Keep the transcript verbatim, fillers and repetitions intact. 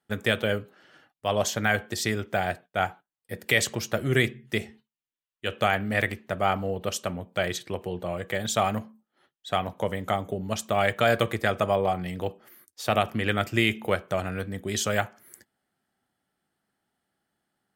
tietojen valossa näytti siltä, että, että keskusta yritti jotain merkittävää muutosta, mutta ei sitten lopulta oikein saanut, saanut kovinkaan kummosta aikaa. Ja toki siellä tavallaan niin kuin sadat miljoonat liikkuu, että onhan nyt niin kuin isoja